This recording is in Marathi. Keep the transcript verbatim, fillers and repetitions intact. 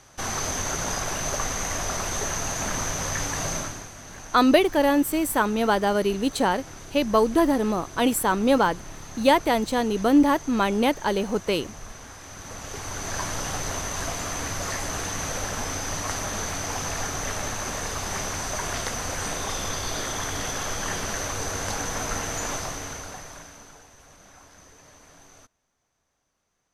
आंबेडकरांचे साम्यवादावरील विचार हे बौद्ध धर्म आणि साम्यवाद या त्यांच्या निबंधात मांडण्यात आले होते.